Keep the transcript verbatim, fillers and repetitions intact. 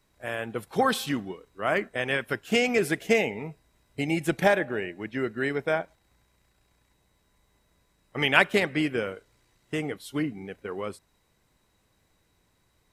And of course you would, right? And if a king is a king, he needs a pedigree. Would you agree with that? I mean, I can't be the king of Sweden if there was.